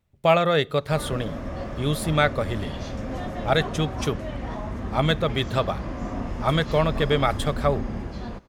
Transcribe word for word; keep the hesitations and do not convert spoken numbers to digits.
ଗୋପାଳର ଏକଥା ଶୁଣି ପିଉସୀ ମା କହିଲେ, ଆରେ ଚୁପ୍ ଚୁପ୍, ଆମେ ତ ବିଧବା, ଆମେ କ'ଣ କେବେ ମାଛ ଖାଉ?